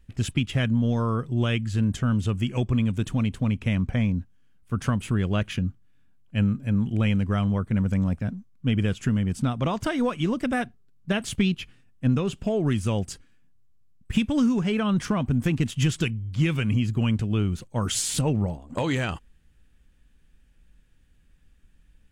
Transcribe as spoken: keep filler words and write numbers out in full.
the speech had more legs in terms of the opening of the twenty twenty campaign for Trump's reelection and, and laying the groundwork and everything like that. Maybe that's true, maybe it's not. But I'll tell you what, you look at that that speech and those poll results, people who hate on Trump and think it's just a given he's going to lose are so wrong. Oh, yeah.